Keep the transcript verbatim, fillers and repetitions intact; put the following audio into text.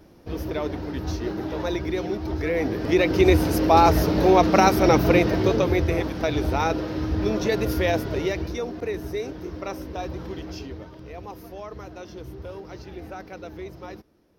Industrial de Curitiba. Então é uma alegria muito grande vir aqui nesse espaço com a praça na frente totalmente revitalizada num dia de festa. E aqui é um presente para a cidade de Curitiba. É uma forma da gestão agilizar cada vez mais